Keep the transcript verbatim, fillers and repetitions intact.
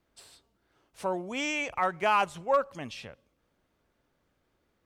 For we are God's workmanship.